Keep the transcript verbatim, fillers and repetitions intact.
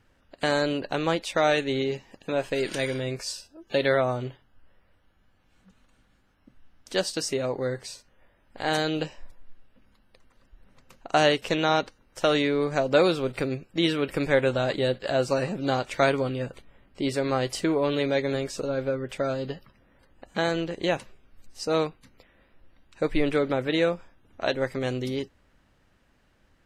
and I might try the M F eight Megaminx later on, just to see how it works. And I cannot tell you how those would com these would compare to that yet, as I have not tried one yet. These are my two only Megaminx that I've ever tried. And yeah, so hope you enjoyed my video. I'd recommend the